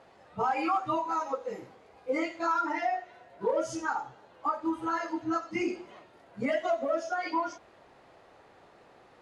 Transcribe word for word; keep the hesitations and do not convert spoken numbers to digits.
भाइयों दो काम होते हैं, एक काम है घोषणा और दूसरा है उपलब्धि। ये तो घोषणा ही घोषणा